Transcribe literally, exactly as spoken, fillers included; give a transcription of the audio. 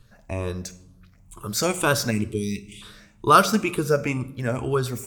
And I'm so fascinated by it, largely because I've been, you know, always